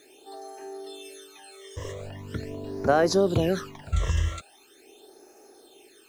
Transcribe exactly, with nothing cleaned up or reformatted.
大丈夫だよ。